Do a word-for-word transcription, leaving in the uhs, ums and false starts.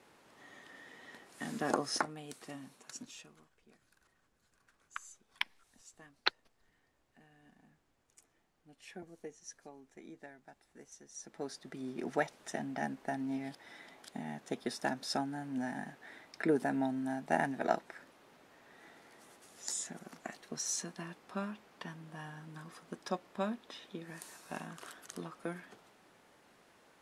And I also made, uh, doesn't show up here, let's see, a stamp, uh, not sure what this is called either, but this is supposed to be wet, and then, then you uh, take your stamps on and uh, glue them on uh, the envelope. So that was uh, that part, and uh, now for the top part. Here I have a locker